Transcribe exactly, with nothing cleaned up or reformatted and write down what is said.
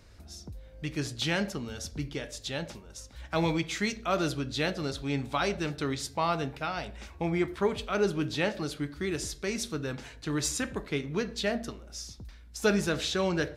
Because gentleness begets gentleness. And when we treat others with gentleness, we invite them to respond in kind. When we approach others with gentleness, we create a space for them to reciprocate with gentleness. Studies have shown that